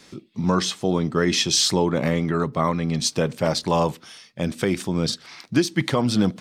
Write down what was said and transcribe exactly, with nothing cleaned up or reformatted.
merciful and gracious, slow to anger, abounding in steadfast love and faithfulness. This becomes an important